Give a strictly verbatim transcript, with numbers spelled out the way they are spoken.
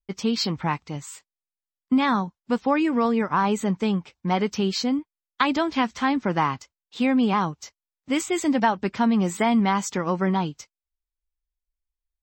meditation practice. Now, before you roll your eyes and think, meditation? I don't have time for that. Hear me out. This isn't about becoming a Zen master overnight.